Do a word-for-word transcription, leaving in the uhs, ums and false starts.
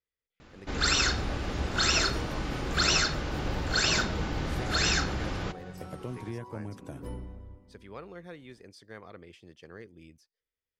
And the εκατόν τρία κόμμα επτά. So if you want to learn how to use Instagram automation to generate leads,